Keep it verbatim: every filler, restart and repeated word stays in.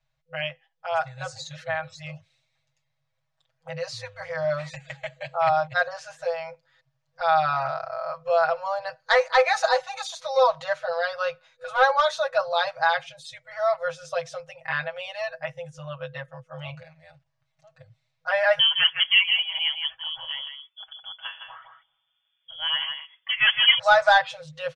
right? Uh, yeah, nothing too fancy. It is superheroes. uh, that is the thing. Uh, but I'm willing to. I, I guess I think it's just a little different, right? Like, because when I watch like a live action superhero versus like something animated, I think it's a little bit different for me. Okay, yeah. Okay. I. I live action is different.